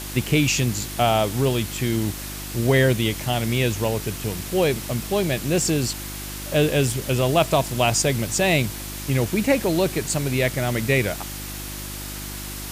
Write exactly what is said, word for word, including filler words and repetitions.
indications uh, really to where the economy is relative to employ, employment. And this is, as, as I left off the last segment saying, you know, if we take a look at some of the economic data,